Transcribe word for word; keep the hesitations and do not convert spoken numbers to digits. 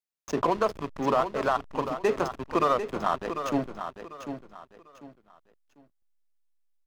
Seconda struttura è la cosiddetta struttura razionale, C U.